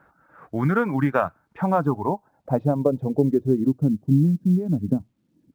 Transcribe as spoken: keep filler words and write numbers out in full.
오늘은 우리가 평화적으로 다시 한번 정권 개최를 이룩한 국민 승리의 날이다.